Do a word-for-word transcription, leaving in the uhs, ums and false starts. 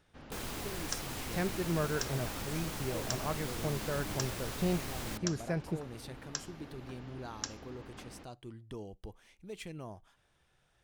Attempted murder in a plea deal. On August twenty-third, twenty thirteen, he was sentenced. Cercano subito di emulare quello che c'è stato il dopo. Invece no.